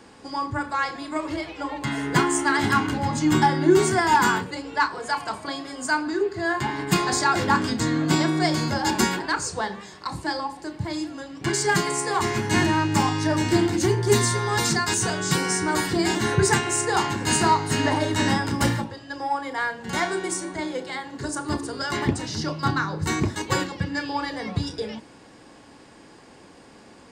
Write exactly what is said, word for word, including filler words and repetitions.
Someone provide me Rohypnol. Last night I called you a loser. I think that was after flaming Zambuca. I shouted at you, do me a favour, and that's when I fell off the pavement. Wish I could stop, and I'm not joking. Drinking too much and social smoking. Wish I could stop, start behaving and wake up in the morning and never miss a day again. Cause I'd love to learn when to shut my mouth. Wake up in the morning and be in